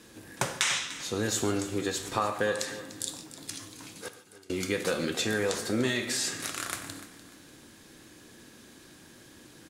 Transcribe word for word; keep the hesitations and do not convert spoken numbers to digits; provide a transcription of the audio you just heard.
So this one, you just pop it. You get the materials to mix.